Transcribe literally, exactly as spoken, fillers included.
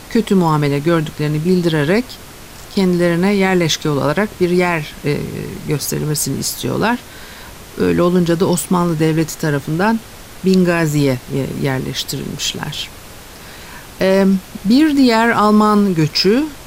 kötü muamele gördüklerini bildirerek kendilerine yerleşke olarak bir yer e, gösterilmesini istiyorlar. Öyle olunca da Osmanlı Devleti tarafından Bingazi'ye yerleştirilmişler. E, bir diğer Alman göçü